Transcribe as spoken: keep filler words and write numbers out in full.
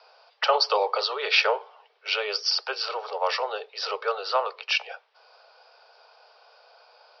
Często okazuje się, że jest zbyt zrównoważony i zrobiony za logicznie.